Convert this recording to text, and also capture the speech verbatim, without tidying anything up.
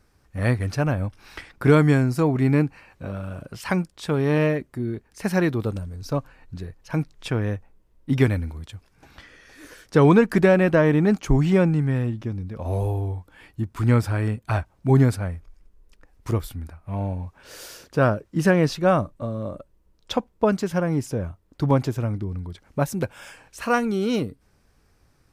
예, 괜찮아요. 그러면서 우리는 어, 상처에 그 새살이 돋아나면서 이제 상처에 이겨내는 거죠. 자, 오늘 그대 안의 다이어리는 조희연님의 의견인데, 어, 이 부녀 사이, 아, 모녀 사이 부럽습니다. 어, 자, 이상해 씨가 어, 첫 번째 사랑이 있어야 두 번째 사랑도 오는 거죠. 맞습니다. 사랑이